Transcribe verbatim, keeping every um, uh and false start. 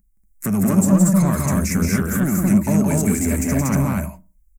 For the ones on the car to ensure their crew can always go the extra mile.